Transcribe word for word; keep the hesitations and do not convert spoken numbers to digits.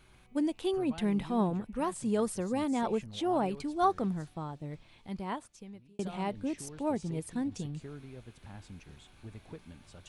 When the king returned home, Graciosa ran out with joy to welcome her father and asked him if he had had good sport in his hunting. Security of its passengers with equipment such